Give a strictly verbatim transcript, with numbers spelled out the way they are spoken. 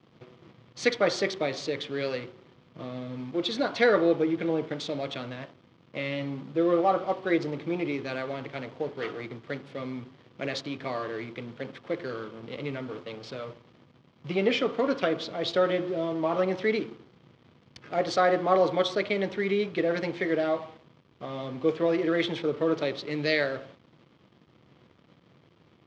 six by six by six really, um, which is not terrible, but you can only print so much on that. And there were a lot of upgrades in the community that I wanted to kind of incorporate, where you can print from an S D card, or you can print quicker, or any number of things. So the initial prototypes, I started um, modeling in three D. I decided model as much as I can in three D, get everything figured out, um, go through all the iterations for the prototypes in there.